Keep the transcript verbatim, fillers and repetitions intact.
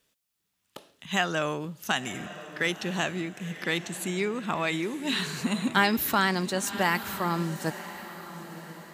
Hello, Fanny. Great to have you. Great to see you. How are you? I'm fine. I'm just back from the